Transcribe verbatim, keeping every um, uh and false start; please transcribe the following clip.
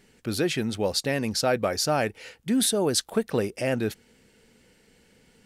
Positions while standing side by side, do so as quickly and efficiently